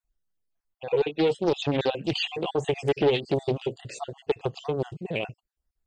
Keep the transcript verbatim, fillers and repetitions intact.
Yani diyorsun da şimdi yani iki bin on sekizdeki iki bin yirmi iki santimde katılamıyorum yani.